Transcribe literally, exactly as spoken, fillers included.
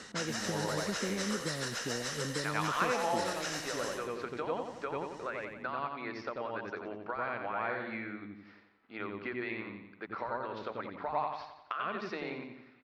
I just turned everything on the ground floor and then on the first floor. Like, so, so don't, don't like knock me as someone that's like, well, Brian, why are you, you know, giving the Cardinals so many props? I'm just saying,